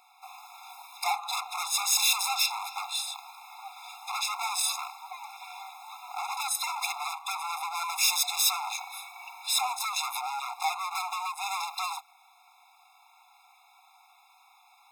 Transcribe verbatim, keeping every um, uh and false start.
Tam, gdzie procesy się zaczną w Polsce. Proszę Państwa, organ kontrolny wybrano wszystkich sędziów. Sądzę, że w imieniu Pana będę mówił, że to jest